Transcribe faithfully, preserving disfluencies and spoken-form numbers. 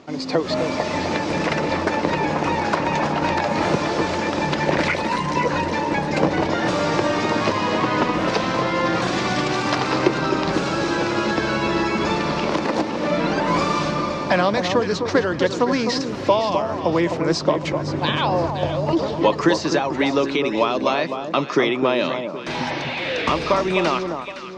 And it's toasted. And I'll make sure this critter gets released far away from this sculpture. Wow. While Chris is out relocating wildlife, I'm creating my own. I'm carving an octagon.